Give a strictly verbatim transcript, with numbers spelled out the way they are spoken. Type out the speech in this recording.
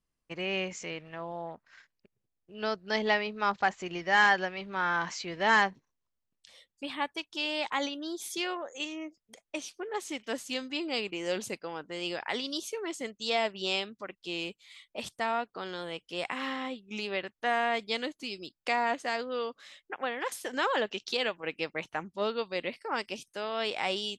crece, no, no, no es la misma facilidad, la misma ciudad. Fíjate que al inicio eh, es una situación bien agridulce, como te digo. Al inicio me sentía bien porque estaba con lo de que, ay, libertad, ya no estoy en mi casa, hago, no, bueno, no, sé- no hago lo que quiero porque pues tampoco, pero es como que estoy ahí